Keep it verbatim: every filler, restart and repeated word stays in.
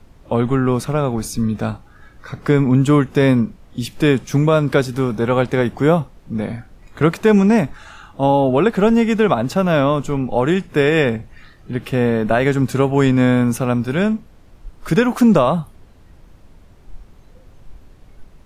얼굴로 살아가고 있습니다. 가끔 운 좋을 땐 이십 대 중반까지도 내려갈 때가 있고요. 네. 그렇기 때문에 어 원래 그런 얘기들 많잖아요. 좀 어릴 때 이렇게 나이가 좀 들어 보이는 사람들은 그대로 큰다.